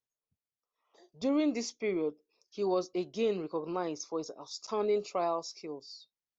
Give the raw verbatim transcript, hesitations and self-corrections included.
During this period, he was again recognized for his outstanding trial skills.